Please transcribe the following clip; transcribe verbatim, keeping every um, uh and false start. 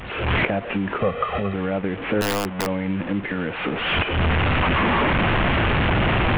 Captain Cook was a rather thorough-going empiricist.